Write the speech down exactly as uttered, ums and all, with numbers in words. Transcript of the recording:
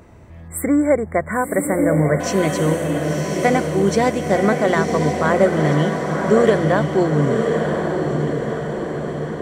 శ్రీహరి కథా ప్రసంగము వచ్చినచో తన పూజాది కర్మకలాపము పాడగునని దూరంగా పోవును.